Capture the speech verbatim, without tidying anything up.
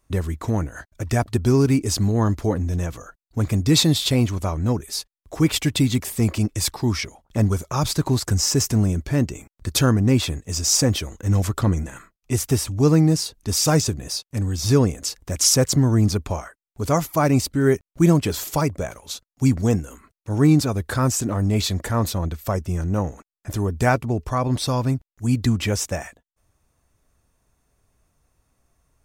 at every corner, adaptability is more important than ever. When conditions change without notice, quick strategic thinking is crucial. And with obstacles consistently impending, determination is essential in overcoming them. It's this willingness, decisiveness, and resilience that sets Marines apart. With our fighting spirit, we don't just fight battles, we win them. Marines are the constant our nation counts on to fight the unknown. And through adaptable problem solving, we do just that.